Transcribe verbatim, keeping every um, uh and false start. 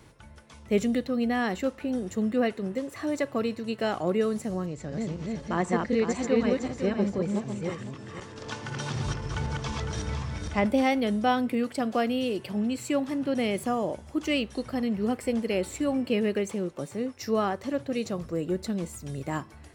대중교통이나 쇼핑, 종교활동 등 사회적 거리 두기가 어려운 상황에서는 마스크를 착용할 것을 권고했습니다. 단태한 연방교육장관이 격리 수용 한도 내에서 호주에 입국하는 유학생들의 수용 계획을 세울 것을 주와 테러토리 정부에 요청했습니다.